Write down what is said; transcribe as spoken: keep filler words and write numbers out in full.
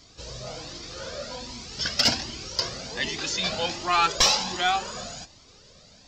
As you can see, both rods are screwed out.